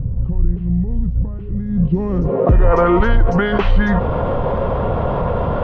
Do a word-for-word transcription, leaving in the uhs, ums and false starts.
I got a lit bitch, she